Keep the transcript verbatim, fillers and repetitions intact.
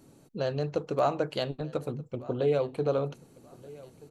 لان انت بتبقى عندك، يعني انت في, في الكليه او كده، لو انت